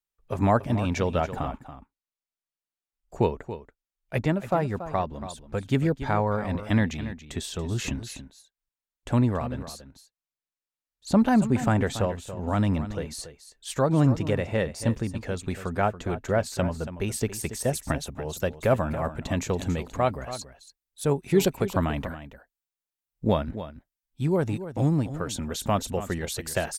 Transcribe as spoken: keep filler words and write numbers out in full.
of mark and angel dot com. Quote, identify your problems, but give your power and energy to solutions. Tony Robbins. Sometimes we find ourselves running in place, struggling to get ahead simply because we forgot to address some of the basic success principles that govern our potential to make progress. So here's a quick reminder. One, you are the only person responsible for your success.